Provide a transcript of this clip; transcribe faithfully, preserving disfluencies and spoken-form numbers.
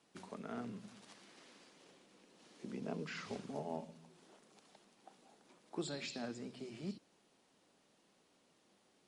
کنم ببینم شما گذشته از این که هیچ